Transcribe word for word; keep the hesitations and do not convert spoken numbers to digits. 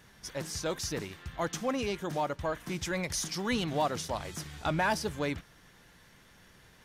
At Soak City, our twenty acre water park featuring extreme water slides, a massive wave